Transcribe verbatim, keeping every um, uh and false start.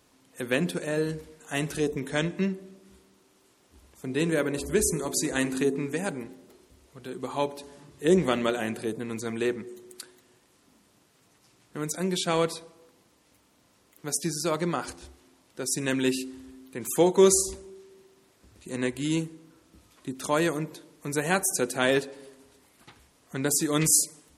eventuell eintreten könnten, von denen wir aber nicht wissen, ob sie eintreten werden oder überhaupt irgendwann mal eintreten in unserem Leben. Wir haben uns angeschaut, was diese Sorge macht, dass sie nämlich den Fokus, die Energie, die Treue und unser Herz zerteilt und dass sie uns